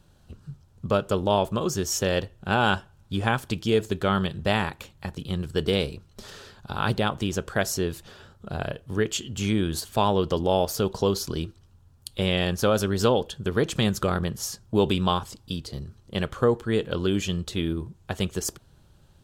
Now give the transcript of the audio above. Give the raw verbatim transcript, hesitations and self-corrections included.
But the law of Moses said, ah, you have to give the garment back at the end of the day. Uh, I doubt these oppressive, uh, rich Jews followed the law so closely. And so as a result, the rich man's garments will be moth-eaten, an appropriate allusion to, I think, the